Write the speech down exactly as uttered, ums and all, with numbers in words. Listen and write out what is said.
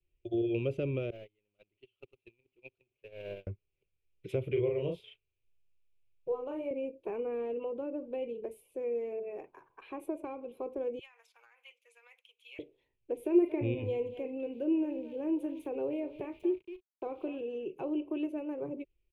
ومثلا ما يعني ما عندكيش خطط ان انت ممكن ت- تسافري بره مصر؟ والله يا ريت انا الموضوع ده في بالي، بس آه، حاسه صعب الفتره دي علشان عندي التزامات كتير. بس انا كان امم. يعني كان من ضمن البلانز السنويه بتاعتي. طبعا كل اول كل سنه الواحد بيبقى